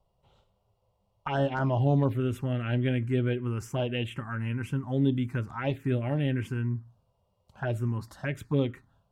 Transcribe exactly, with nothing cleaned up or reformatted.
I, I'm a homer for this one. I'm going to give it with a slight edge to Arn Anderson, only because I feel Arn Anderson has the most textbook